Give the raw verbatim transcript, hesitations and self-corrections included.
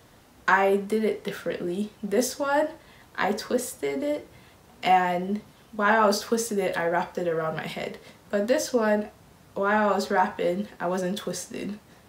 I did it differently. This one, I twisted it, and while I was twisting it, I wrapped it around my head. But this one, while I was wrapping, I wasn't twisted.